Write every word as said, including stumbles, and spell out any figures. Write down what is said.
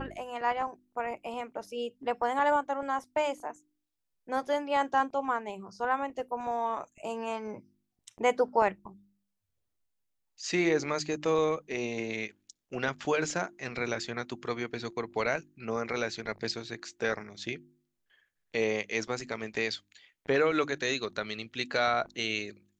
en el área, por ejemplo, si le pueden a levantar unas pesas, no tendrían tanto manejo, solamente como en el de tu cuerpo. Sí, es más que todo eh, una fuerza en relación a tu propio peso corporal, no en relación a pesos externos, ¿sí? Eh, es básicamente eso. Pero lo que te digo, también implica eh,